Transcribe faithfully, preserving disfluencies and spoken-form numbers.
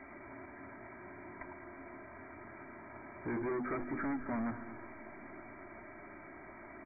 There's the old trusty transformer.